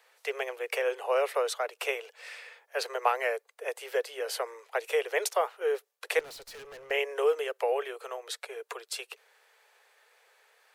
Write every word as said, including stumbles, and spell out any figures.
det, man vil kalde en højrefløjsradikal. Altså med mange af, af de værdier, som radikale venstre øh, bekender sig til, men med en noget mere borgerlig økonomisk øh, politik.